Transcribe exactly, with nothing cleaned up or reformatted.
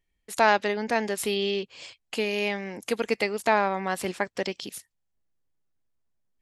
Estaba preguntando si que, mm, que por qué te gustaba más el Factor X.